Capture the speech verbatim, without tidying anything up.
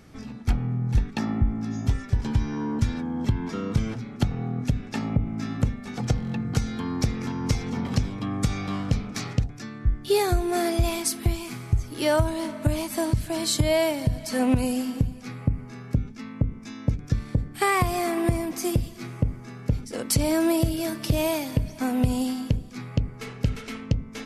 You're my last breath, you're a breath of fresh air to me. I am empty, so tell me you care for me.